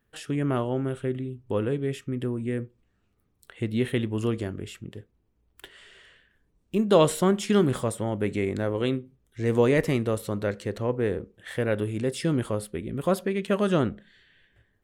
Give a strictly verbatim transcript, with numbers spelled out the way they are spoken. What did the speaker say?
شو یه مقام خیلی بالایی بهش میده و یه هدیه خیلی بزرگم بهش میده. این داستان چی رو میخواست به ما بگه؟ در واقع این روایت این داستان در کتاب خرد و حیله چی رو میخواست بگه؟ میخواست بگه که آقا جان